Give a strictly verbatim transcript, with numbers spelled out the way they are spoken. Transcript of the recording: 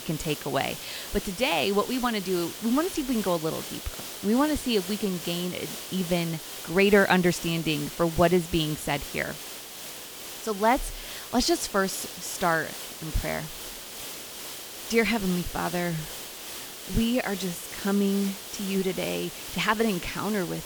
can take away. But today, what we want to do, we want to see if we can go a little deeper. We want to see if we can gain an even greater understanding for what is being said here. So let's let's just first start in prayer. Dear Heavenly Father, we are just coming to you today to have an encounter with